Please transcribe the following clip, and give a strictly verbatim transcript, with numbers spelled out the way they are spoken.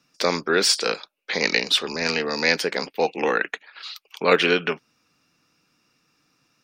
Dumbrista paintings were mainly romantic and folkloric, largely devoid